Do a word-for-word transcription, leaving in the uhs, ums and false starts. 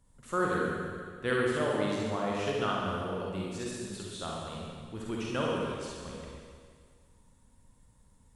Further, there is no reason why I should not know of the existence of something with which nobody is acquainted.